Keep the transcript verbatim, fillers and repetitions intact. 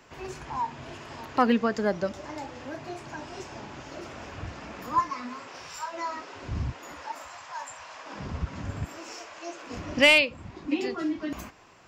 పగిలిపోతుంది అద్దం. రే